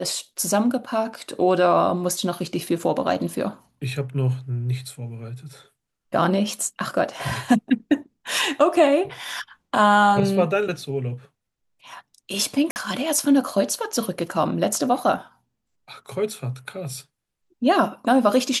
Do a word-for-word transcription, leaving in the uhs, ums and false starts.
das zusammengepackt oder musst du noch richtig viel vorbereiten für? Ich habe noch nichts vorbereitet. Gar nichts. Ach Gott. Nee. Okay. Was war Ähm, dein letzter Urlaub? Ich bin gerade erst von der Kreuzfahrt zurückgekommen, letzte Woche. Ach, Kreuzfahrt, krass. Ja, na, war richtig